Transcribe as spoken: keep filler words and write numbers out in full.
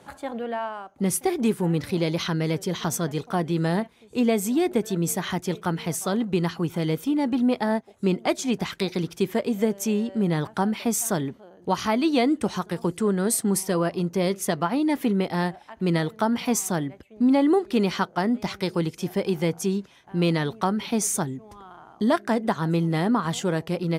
نستهدف من خلال حملات الحصاد القادمة إلى زيادة مساحة القمح الصلب بنحو ثلاثين بالمئة من أجل تحقيق الاكتفاء الذاتي من القمح الصلب. وحالياً تحقق تونس مستوى إنتاج سبعين بالمئة من القمح الصلب. من الممكن حقاً تحقيق الاكتفاء الذاتي من القمح الصلب. لقد عملنا مع شركائنا